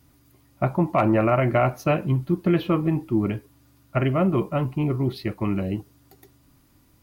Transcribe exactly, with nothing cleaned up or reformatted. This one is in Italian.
Accompagna la ragazza in tutte le sue avventure, arrivando anche in Russia con lei.